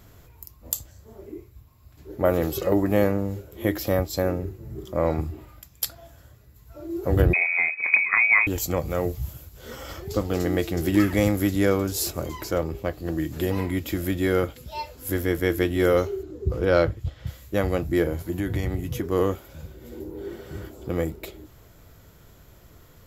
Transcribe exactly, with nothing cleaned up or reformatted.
My name is Odin Hicks Hansen. Um, I'm gonna be, you guys don't know, but I'm gonna be making video game videos, like some, like I'm gonna be a gaming YouTube video, video, video. Yeah, yeah, I'm going to be a video game YouTuber. To make